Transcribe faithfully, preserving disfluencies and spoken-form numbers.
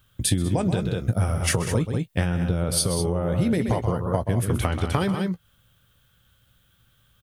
to London, London uh, shortly, and uh, so uh, he may pop, pop in from time to time.